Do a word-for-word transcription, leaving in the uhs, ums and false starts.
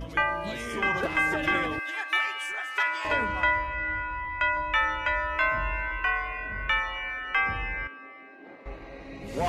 I saw the kill. We trust in you.